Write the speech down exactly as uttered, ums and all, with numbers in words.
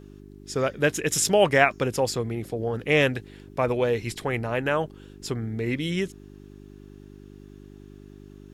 So that, that's it's a small gap, but it's also a meaningful one. And, by the way, he's twenty-nine now, so maybe he's